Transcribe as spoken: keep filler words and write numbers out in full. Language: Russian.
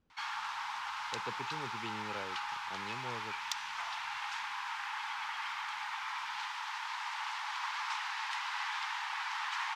Это почему тебе не нравится? А мне может.